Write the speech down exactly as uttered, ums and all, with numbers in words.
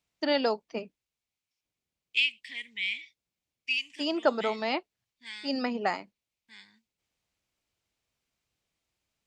कितने लोग थे? एक घर में तीन तीन कमरों कमरों में। में हाँ। तीन महिलाएं। हाँ।